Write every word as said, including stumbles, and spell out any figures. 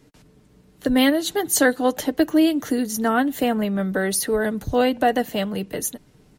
The management circle typically includes non-family members who are employed by the family business.